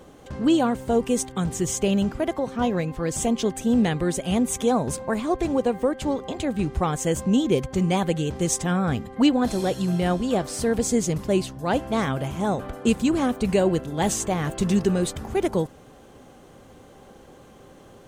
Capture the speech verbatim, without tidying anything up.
We are focused on sustaining critical hiring for essential team members and skills, or helping with a virtual interview process needed to navigate this time. We want to let you know we have services in place right now to help. If you have to go with less staff to do the most critical